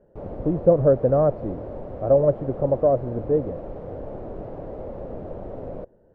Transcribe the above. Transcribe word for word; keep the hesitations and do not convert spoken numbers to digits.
Please don't hurt the Nazis. I don't want you to come across as a bigot.